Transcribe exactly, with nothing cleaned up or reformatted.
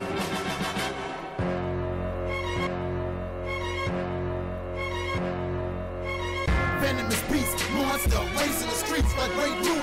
Venomous beast, monster, racing the streets like Ray Lewis.